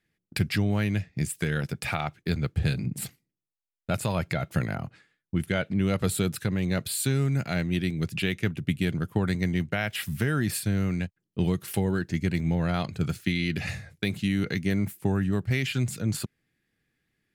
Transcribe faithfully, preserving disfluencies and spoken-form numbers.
to join is there at the top in the pins. That's all I got for now. We've got new episodes coming up soon. I'm meeting with Jacob to begin recording a new batch very soon. Look forward to getting more out into the feed. Thank you again for your patience and support.